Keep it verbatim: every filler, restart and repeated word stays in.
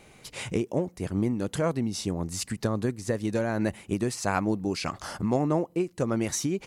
Et on termine notre heure d'émission en discutant de Xavier Dolan et de Sarah Maud Beauchamp. Mon nom est Thomas Mercier